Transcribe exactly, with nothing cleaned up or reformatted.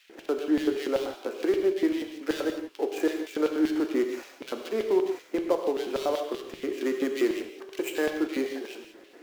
Statuto trinity opzicht studi in fabriku in pa povzava proti sredi beli. Počne tudi